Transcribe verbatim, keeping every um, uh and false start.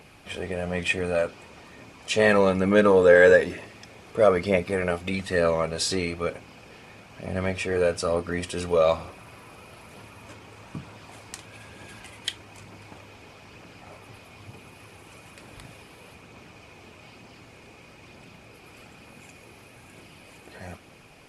Actually gonna make sure that channel in the middle there that you probably can't get enough detail on to see, but I'm gonna make sure that's all greased as well.